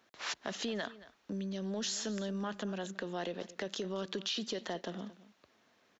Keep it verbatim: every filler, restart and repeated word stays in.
афина у меня муж со мной матом разговаривает как его отучить от этого